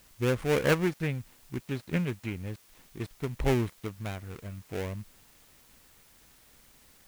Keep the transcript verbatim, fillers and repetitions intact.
Therefore everything which is in a genus is composed of matter and form,